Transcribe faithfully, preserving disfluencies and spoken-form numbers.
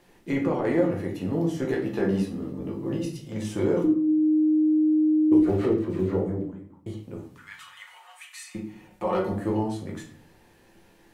Et par ailleurs, effectivement, ce capitalisme monopoliste, il se heurte au peuple d'aujourd'hui. Il ne peut plus être librement fixé par la concurrence, mais